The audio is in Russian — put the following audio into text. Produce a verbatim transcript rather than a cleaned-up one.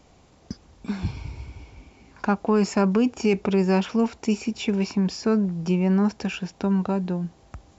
какое событие произошло в тысяча восемьсот девяносто шестом году